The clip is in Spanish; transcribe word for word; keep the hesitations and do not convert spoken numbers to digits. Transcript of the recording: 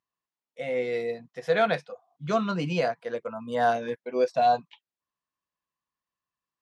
Eh, te seré honesto, yo no diría que la economía del Perú está